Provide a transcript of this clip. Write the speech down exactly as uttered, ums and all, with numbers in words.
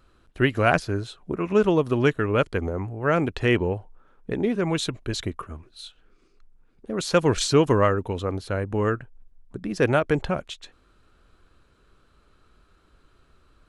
Three glasses, with a little of the liquor left in them, were on the table, and near them were some biscuit crumbs. There were several silver articles on the sideboard, but these had not been touched.